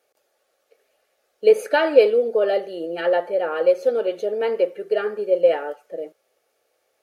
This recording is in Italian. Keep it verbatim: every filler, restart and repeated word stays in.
Le scaglie lungo la linea laterale sono leggermente più grandi delle altre.